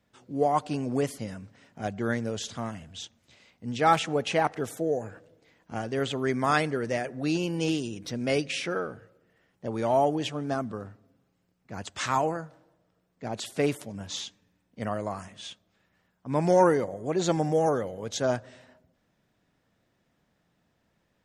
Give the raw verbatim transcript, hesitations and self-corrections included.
walking with him uh, during those times. In Joshua chapter four, uh, there's a reminder that we need to make sure that we always remember God's power, God's faithfulness in our lives. A memorial. What is a memorial? It's a